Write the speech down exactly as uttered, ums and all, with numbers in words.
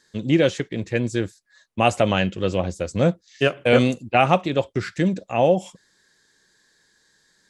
Leadership Intensive Mastermind oder so heißt das, ne? Ja. Ähm, ja. Da habt ihr doch bestimmt auch